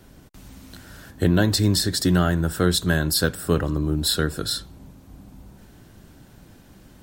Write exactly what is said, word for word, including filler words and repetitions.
In nineteen sixty-nine, the first man set foot on the Moon's surface.